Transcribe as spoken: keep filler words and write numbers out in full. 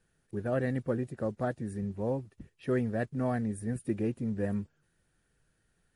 without any political parties involved, showing that no one is instigating them